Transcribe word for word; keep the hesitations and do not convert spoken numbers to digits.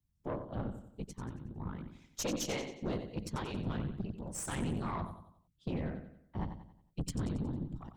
of Italian wine. Chit Chat with Italian Wine people, signing off here at Italian Wine Podcast.